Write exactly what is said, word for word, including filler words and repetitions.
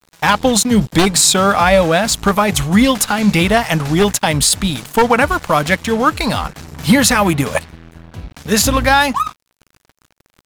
Apple's new Big Sur iOS provides real-time data and real-time speed for whatever project you're working on. Here's how we do it. This little guy